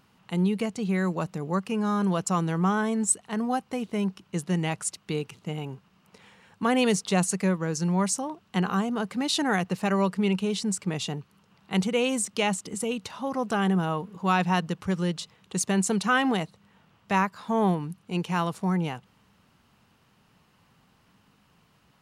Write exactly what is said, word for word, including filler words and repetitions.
And you get to hear what they're working on, what's on their minds, and what they think is the next big thing. My name is Jessica Rosenworcel, and I'm a commissioner at the Federal Communications Commission. And today's guest is a total dynamo who I've had the privilege to spend some time with back home in California.